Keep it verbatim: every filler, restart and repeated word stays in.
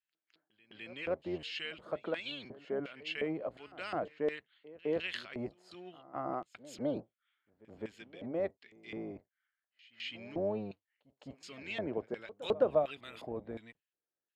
לנרטיב של חקלאים, של אנשי עבודה, של ערך הייצור העצמי. וזה באמת שינוי קיצוני, אני רוצה עוד דבר אחד.